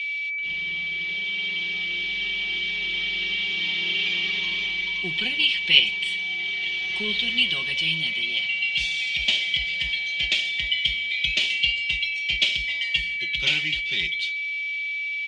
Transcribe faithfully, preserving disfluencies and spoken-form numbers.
U prvih pet. Kulturni događaj nedelje. U prvih pet.